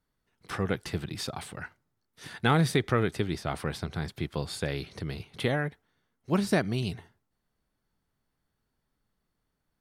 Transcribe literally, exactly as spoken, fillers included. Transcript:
productivity software. Now, when I say productivity software, sometimes people say to me, Jared, what does that mean?